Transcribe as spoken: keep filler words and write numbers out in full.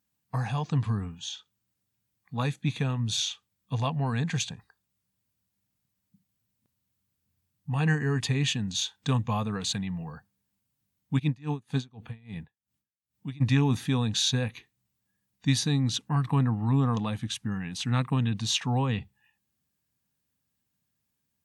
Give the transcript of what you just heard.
our health improves. Life becomes a lot more interesting. Minor irritations don't bother us anymore. We can deal with physical pain. We can deal with feeling sick. These things aren't going to ruin our life experience. They're not going to destroy